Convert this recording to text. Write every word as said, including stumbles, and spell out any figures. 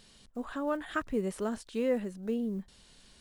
Oh, how unhappy this last year has been!